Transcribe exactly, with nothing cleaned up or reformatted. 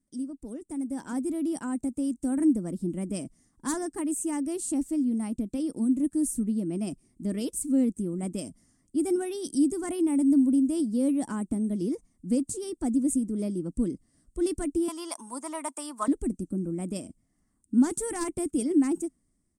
Liverpool தனது அதிரடி ஆட்டத்தை தொடர்ந்து வருகின்றது. ஆக கடைசியாக ஷெஃபீல்ட் யுனைடெட்டை ஒன்றுக்கு சுழியம் என தி ரெட்ஸ் வீழ்த்தியுள்ளது. இதன் வழி இதுவரை நடந்து முடிந்த ஏழு ஆட்டங்களில் வெற்றியை பதிவு செய்துள்ள லிவர்பூல் புள்ளிப்பட்டியலில் முதலிடத்தை வலுப்படுத்திக் கொண்டுள்ளது. மற்றொரு ஆட்டத்தில்